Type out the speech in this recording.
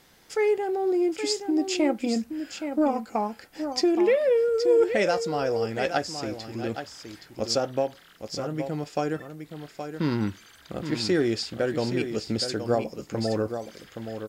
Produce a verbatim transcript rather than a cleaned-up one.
Afraid I'm only interested in the champion. Rock Hawk. Toodaloo. Hey, that's my line. I, I say toodaloo. What's that, Bob? What's that? Want to become a fighter? Want to become a fighter? Hmm. Well, if you're serious, you better go meet with Mister Grubba, the promoter.